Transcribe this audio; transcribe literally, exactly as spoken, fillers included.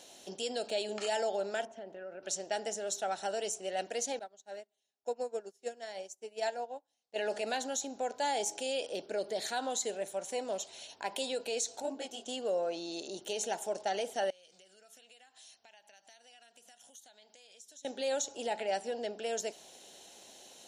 Entiendo que hay un diálogo en marcha entre los representantes de los trabajadores y de la empresa y vamos a ver cómo evoluciona este diálogo, pero lo que más nos importa es que eh, protejamos y reforcemos aquello que es competitivo y, y que es la fortaleza de, de Duro Felguera para tratar de garantizar justamente estos empleos y la creación de empleos de